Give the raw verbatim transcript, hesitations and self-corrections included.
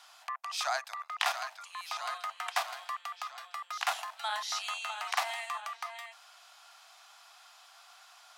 Schaltungen, Schaltungen, Schaltungen, Schaltungen, Schaltungen. Maschinen.